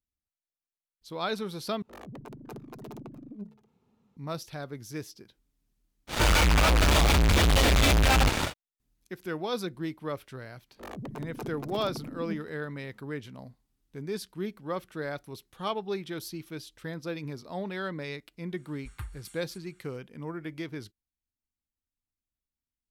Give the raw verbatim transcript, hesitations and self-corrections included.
So Eisler's assumption must have existed. If there was a Greek rough draft, and if there was an earlier Aramaic original, then this Greek rough draft was probably Josephus translating his own Aramaic into Greek as best as he could in order to give his